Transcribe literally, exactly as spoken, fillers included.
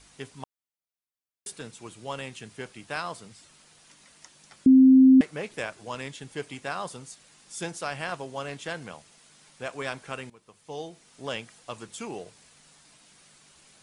if my distance was one inch and fifty thousandths, I might make that one inch and fifty thousandths since I have a one inch end mill. That way I'm cutting with the full length of the tool